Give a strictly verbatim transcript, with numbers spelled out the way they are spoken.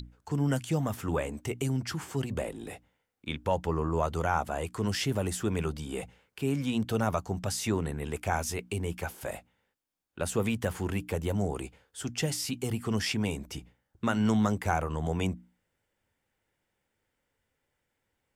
con una chioma fluente e un ciuffo ribelle. Il popolo lo adorava e conosceva le sue melodie, che egli intonava con passione nelle case e nei caffè. La sua vita fu ricca di amori, successi e riconoscimenti, ma non mancarono momenti